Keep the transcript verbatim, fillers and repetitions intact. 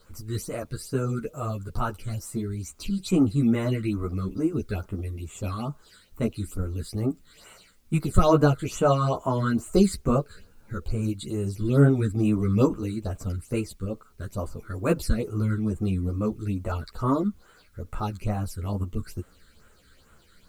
to this episode of the podcast series, Teaching Humanity Remotely with Doctor Mindy Shaw. Thank you for listening. You can follow Doctor Shaw on Facebook. Her page is Learn With Me Remotely. That's on Facebook. That's also her website, learn with me remotely dot com. Her podcasts and all the books that